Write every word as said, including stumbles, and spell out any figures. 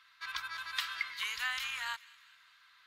Llegaría